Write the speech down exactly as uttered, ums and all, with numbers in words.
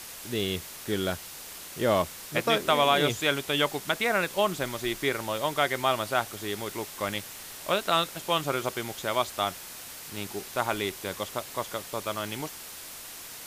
Niin, kyllä. Joo. Et no, nyt tavallaan, niin. Jos siellä nyt on joku, mä tiedän, että on semmosia firmoja, on kaiken maailman sähköisiä ja muita lukkoja, niin otetaan sponsorisopimuksia vastaan niin kuin tähän liittyen, koska, koska tota noin, niin musta